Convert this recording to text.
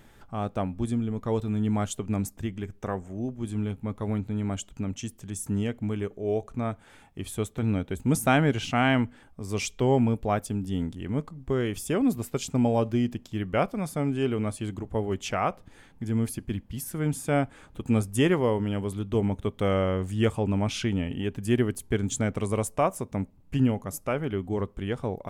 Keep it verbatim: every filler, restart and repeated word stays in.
А, там, будем ли мы кого-то нанимать, чтобы нам стригли траву, будем ли мы кого-нибудь нанимать, чтобы нам чистили снег, мыли окна и все остальное. То есть мы сами решаем, за что мы платим деньги. И мы как бы, и все у нас достаточно молодые такие ребята, на самом деле. У нас есть групповой чат, где мы все переписываемся. Тут у нас дерево, у меня возле дома кто-то въехал на машине, и это дерево теперь начинает разрастаться, там пенек оставили, город приехал,